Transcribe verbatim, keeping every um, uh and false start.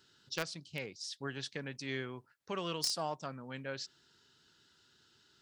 just in case. We're just going to do, put a little salt on the windows.